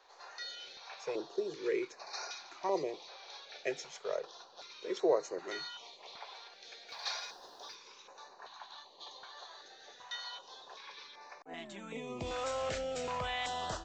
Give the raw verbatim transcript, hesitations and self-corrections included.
So please rate, comment, and subscribe. Thanks for watching, everybody. Where do you go?